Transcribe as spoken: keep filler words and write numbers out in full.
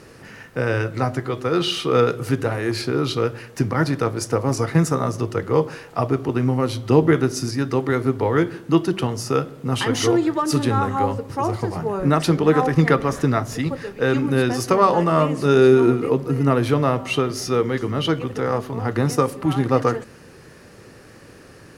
E, dlatego też e, wydaje się, że tym bardziej ta wystawa zachęca nas do tego, aby podejmować dobre decyzje, dobre wybory dotyczące naszego sure codziennego zachowania. Na czym polega technika plastynacji? E, została ona e, od, wynaleziona przez mojego męża, Günthera von Hagensa w późnych latach